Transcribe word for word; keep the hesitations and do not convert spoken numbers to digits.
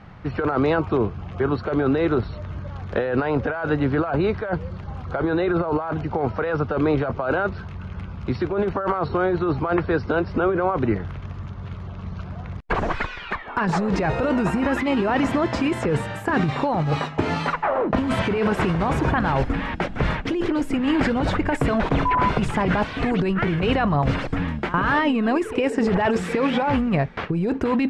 Questionamento pelos caminhoneiros é, na entrada de Vila Rica, caminhoneiros ao lado de Confresa também já parando, e segundo informações, os manifestantes não irão abrir. Ajude a produzir as melhores notícias. Sabe como? Inscreva-se em nosso canal. Clique no sininho de notificação e saiba tudo em primeira mão. Ah, e não esqueça de dar o seu joinha. O YouTube